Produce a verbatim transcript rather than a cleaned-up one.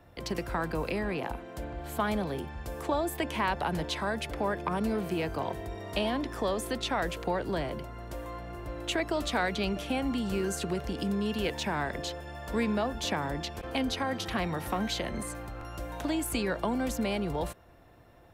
to the cargo area. Finally, close the cap on the charge port on your vehicle and close the charge port lid. Trickle charging can be used with the immediate charge, remote charge, and charge timer functions. Please see your owner's manual